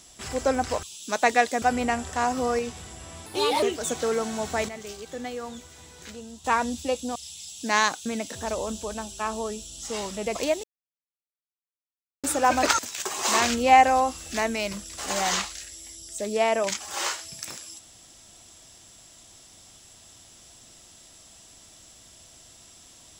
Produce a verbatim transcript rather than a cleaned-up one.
putol na po. Matagal kami ng kahoy. Dahil po sa tulong mo, finally, ito na yung naging conflict, no, na may nagkakaroon po ng kahoy. So, nadag... Ayan. Salamat ng yero namin. Ayan. Sa yero.